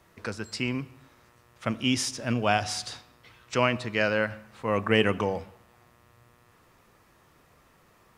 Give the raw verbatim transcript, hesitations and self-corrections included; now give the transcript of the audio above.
because the team from East and West joined together for a greater goal.